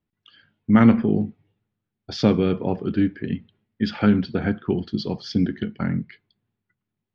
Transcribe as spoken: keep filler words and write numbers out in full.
Manipal, a suburb of Udupi, is home to the headquarters of Syndicate Bank.